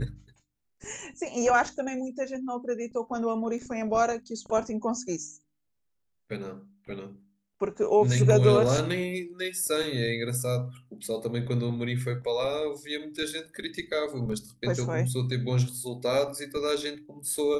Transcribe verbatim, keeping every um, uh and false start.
Sim, e eu acho que também muita gente não acreditou quando o Amorim foi embora que o Sporting conseguisse. Pois não, pois não. Porque houve nem jogadores... com ele lá, nem, nem sem. É engraçado, porque o pessoal também, quando o Amorim foi para lá, ouvia muita gente que criticava, mas de repente pois ele foi. Começou a ter bons resultados e toda a gente começou